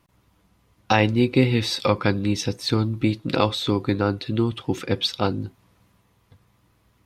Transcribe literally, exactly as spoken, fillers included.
Einige Hilfsorganisationen bieten auch sogenannte Notruf-Apps an.